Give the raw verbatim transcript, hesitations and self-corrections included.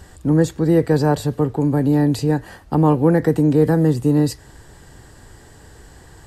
Només podia casar-se per conveniència amb alguna que tinguera més diners.